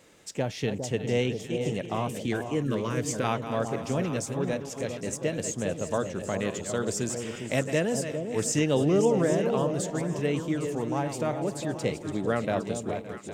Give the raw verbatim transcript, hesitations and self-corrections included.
Discussion today, kicking it off here in the livestock market. Joining us for that discussion is Dennis Smith of Archer Financial Services. And Dennis, we're seeing a little red on the screen today here for livestock. What's your take as we round out this week?